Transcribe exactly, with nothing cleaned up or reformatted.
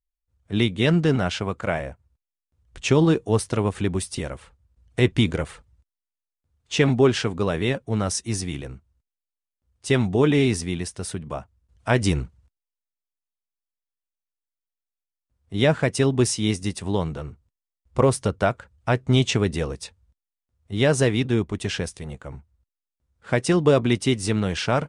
Легенды нашего края. Пчелы острова флебустеров. Эпиграф. Чем больше в голове у нас извилин, тем более извилиста судьба. один. Я хотел бы съездить в Лондон. Просто так, от нечего делать. Я завидую путешественникам. Хотел бы облететь земной шар